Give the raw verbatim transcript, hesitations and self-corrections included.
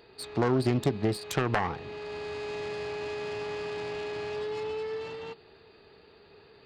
flows into this turbine.